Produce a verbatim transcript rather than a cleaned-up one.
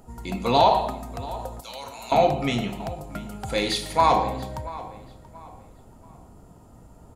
Envelop, doorknob menu, face flower.